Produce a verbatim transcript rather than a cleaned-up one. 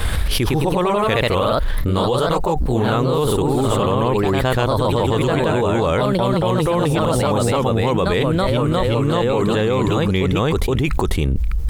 শিশুসকলৰ ক্ষেত্ৰত নৱজাতকক পূৰ্ণাংগ চকু চলনৰ পৰীক্ষাত সহযোগিতা কৰোৱাৰ অন্তৰ্নিহিত সমস্যাসমূহৰ বাবে ভিন্ন ভিন্ন পৰ্যায়ৰ ৰোগ নিৰ্ণয় অধিক কঠিন।